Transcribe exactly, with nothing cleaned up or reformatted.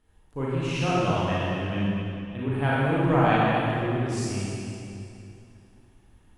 For he shunned all men and women, and would have no bride after he would see.